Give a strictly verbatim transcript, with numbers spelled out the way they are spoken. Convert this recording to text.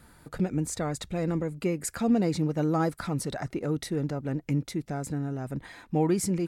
Commitment stars to play a number of gigs, culminating with a live concert at the O two in Dublin in two thousand eleven. More recently,